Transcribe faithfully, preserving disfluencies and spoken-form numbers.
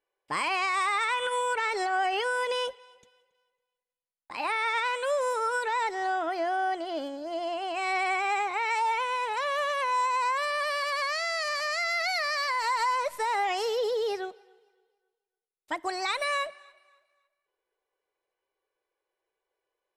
فيا نور العيون فيا نور العيون سعيد فكلنا